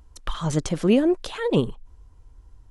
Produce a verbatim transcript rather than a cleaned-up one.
It's positively uncanny.